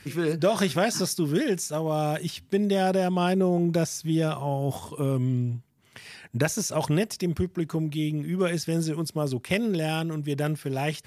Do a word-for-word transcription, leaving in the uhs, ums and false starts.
Ich will. Doch, ich weiß, dass du willst, aber ich bin der der Meinung, dass wir auch, ähm, dass es auch nett dem Publikum gegenüber ist, wenn sie uns mal so kennenlernen und wir dann vielleicht